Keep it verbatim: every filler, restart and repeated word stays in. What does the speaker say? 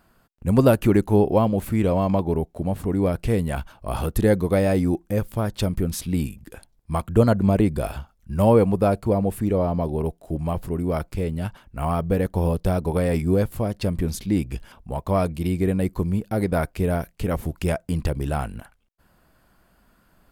Nĩ mũthaki ũrĩkũ wa mũbira wa magũrũ kuma bũrũri wa Kenya wahotire ngoga ya UEFA Champions League? McDonald Mariga nowe mũthaki wa mũbira wa magũrũ kuma bũrũri wa Kenya na wa mbere kũhota ngoga ya UEFA Champions League mwaka wa ngiri igĩrĩ na ikũmi agĩthakĩra kĩrabu kĩa Inter Milan.